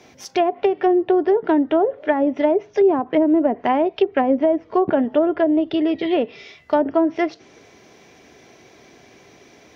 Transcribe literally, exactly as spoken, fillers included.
Step taken to the control price rise. तो यहाँ पे हमें बताया कि प्राइस राइज को कंट्रोल करने के लिए जो है कौन कौन से